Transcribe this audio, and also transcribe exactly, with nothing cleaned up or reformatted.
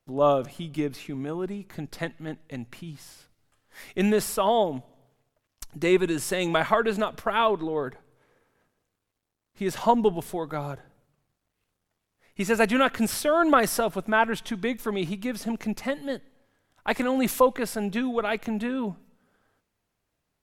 love, he gives humility, contentment, and peace. In this psalm, David is saying, my heart is not proud, Lord. He is humble before God. He says, I do not concern myself with matters too big for me. He gives him contentment. I can only focus and do what I can do.